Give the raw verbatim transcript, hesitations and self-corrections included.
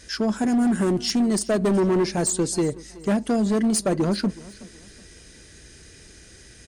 شوهر من همچین نسبت به مامانش حساسه که حتی حاضر نیست بدیهاشو